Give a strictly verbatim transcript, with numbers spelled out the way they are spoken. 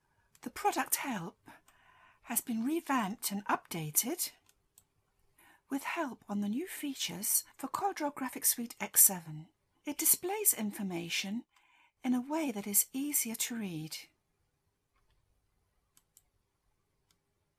The product help has been revamped and updated with help on the new features for CorelDRAW Graphics Suite X seven. It displays information in a way that is easier to read.